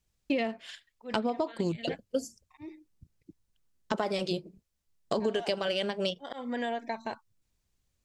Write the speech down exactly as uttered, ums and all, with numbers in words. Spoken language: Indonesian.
Iya, gudeg yang apa-apa paling gudeg. enak. Terus Hmm, apanya lagi? Oh, gudeg kalau yang paling enak nih. uh, menurut kakak.